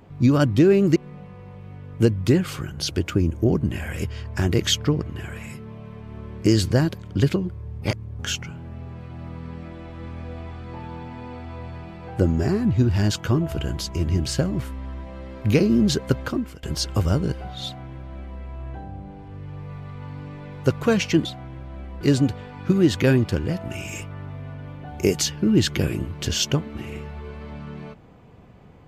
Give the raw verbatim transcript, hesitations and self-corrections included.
You are doing the, the difference between ordinary and extraordinary is that little extra. The man who has confidence in himself gains the confidence of others. The question isn't who is going to let me, it's who is going to stop me.